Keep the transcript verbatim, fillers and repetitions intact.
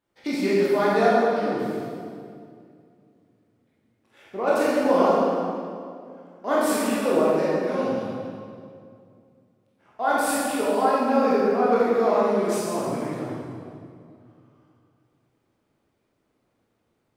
He's yet to find out the truth. But I tell you what, I'm secure like that with God. I'm secure. I know that when I look at God, I'm going to smile every time.